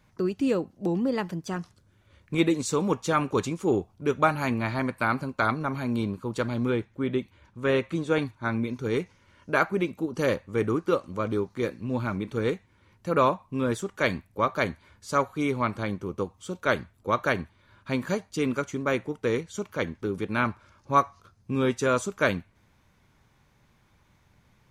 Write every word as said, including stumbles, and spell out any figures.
tối thiểu bốn mươi lăm phần trăm. Nghị định số một trăm của Chính phủ được ban hành ngày hai mươi tám tháng tám năm hai nghìn không trăm hai mươi quy định về kinh doanh hàng miễn thuế, đã quy định cụ thể về đối tượng và điều kiện mua hàng miễn thuế. Theo đó, người xuất cảnh, quá cảnh sau khi hoàn thành thủ tục xuất cảnh, quá cảnh, hành khách trên các chuyến bay quốc tế xuất cảnh từ Việt Nam hoặc người chờ xuất cảnh